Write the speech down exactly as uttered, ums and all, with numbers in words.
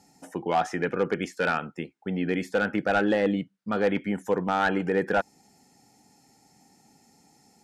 quasi dei propri ristoranti, quindi dei ristoranti paralleli magari più informali, delle tra